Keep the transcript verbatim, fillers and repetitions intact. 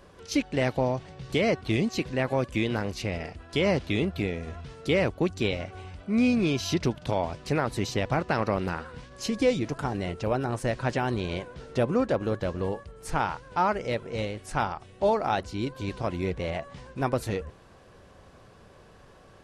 即那個嘅短即那個短能切嘅短短嘅估計年年洗足托聽到最些巴當中呢期間預祝看呢這晚能塞卡將呢 double-u double-u double-u 點 r f a 點 org 地圖的月白那不錯